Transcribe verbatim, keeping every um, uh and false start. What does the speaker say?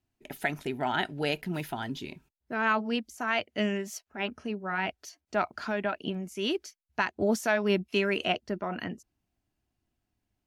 Frankly Right, where can we find you? So our website is frankly right dot co dot n z, but also we're very active on Instagram.